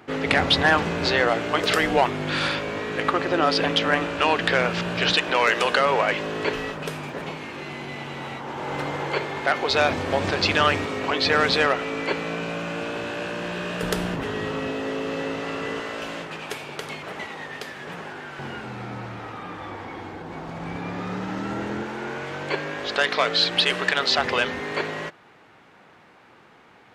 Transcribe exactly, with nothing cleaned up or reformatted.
The gap's now zero point three one. A bit quicker than us entering Nord curve. Just ignore him, he'll go away. That was a one thirty-nine point zero zero. Stay close, see if we can unsettle him.